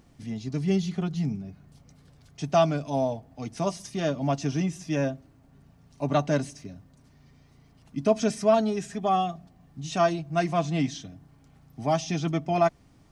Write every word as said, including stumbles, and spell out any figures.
więzi, do więzi rodzinnych. Czytamy o ojcostwie, o macierzyństwie, o braterstwie. I to przesłanie jest chyba dzisiaj najważniejsze. Właśnie, żeby Polak